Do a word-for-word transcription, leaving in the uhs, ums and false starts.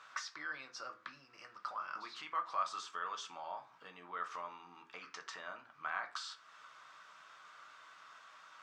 experience of being in the class? We keep our classes fairly small, anywhere from eight to ten max.